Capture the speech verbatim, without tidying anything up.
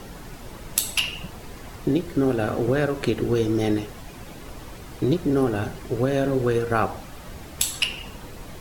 Nik nola wero kit we mene. Nik nola wero we rap.